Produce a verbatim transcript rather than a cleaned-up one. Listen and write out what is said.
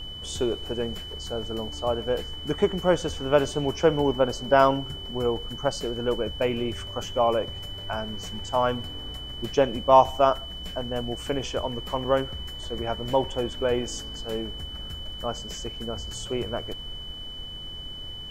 suet pudding that serves alongside of it. The cooking process for the venison, we'll trim all the venison down, we'll compress it with a little bit of bay leaf, crushed garlic and some thyme. We'll gently bath that and then we'll finish it on the Conroe. So we have a maltose glaze, so nice and sticky, nice and sweet, and that gets